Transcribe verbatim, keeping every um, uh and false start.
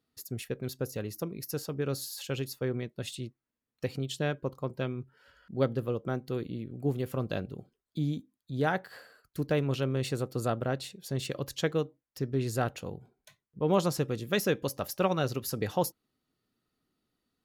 jestem świetnym specjalistą i chcę sobie rozszerzyć swoje umiejętności techniczne pod kątem web developmentu i głównie frontendu. I jak tutaj możemy się za to zabrać? W sensie, od czego ty byś zaczął? Bo można sobie powiedzieć, weź sobie postaw stronę, zrób sobie host.